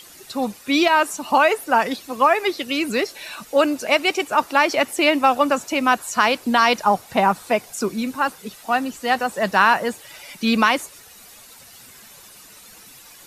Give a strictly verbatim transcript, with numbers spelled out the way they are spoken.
Tobias Häusler. Ich freue mich riesig und er wird jetzt auch gleich erzählen, warum das Thema Zeitneid auch perfekt zu ihm passt. Ich freue mich sehr, dass er da ist. Die meisten